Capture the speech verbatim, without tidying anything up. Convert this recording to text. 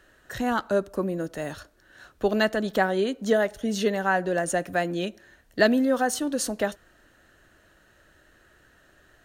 Créer un hub communautaire. Pour Nathalie Carrier, directrice générale de la Z A C Vanier, l'amélioration de son quartier